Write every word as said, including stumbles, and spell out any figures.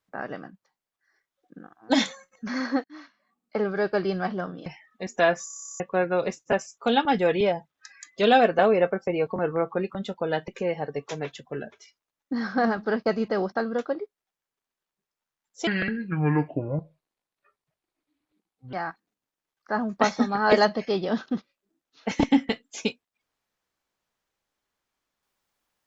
probablemente. No. El brócoli no es lo mío. ¿Estás de acuerdo? Estás con la mayoría. Yo la verdad hubiera preferido comer brócoli con chocolate que dejar de comer chocolate. Pero es que a ti te gusta el brócoli. Sí, yo me lo como. Ya, estás un paso más Es, adelante que yo. sí.